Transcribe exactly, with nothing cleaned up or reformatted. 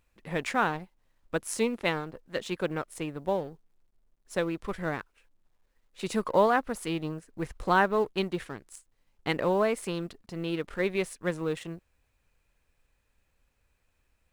her try, but soon found that she could not see the ball, so we put her out. She took all our proceedings with pliable indifference, and always seemed to need a previous resolution